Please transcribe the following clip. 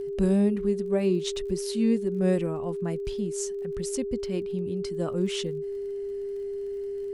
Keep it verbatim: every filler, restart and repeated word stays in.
burned with rage to pursue the murderer of my peace and precipitate him into the ocean.